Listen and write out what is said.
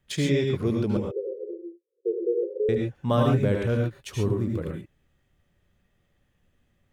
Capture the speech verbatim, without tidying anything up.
પછી એક વૃદ્ધ મારી બેઠક છોડવી પડી.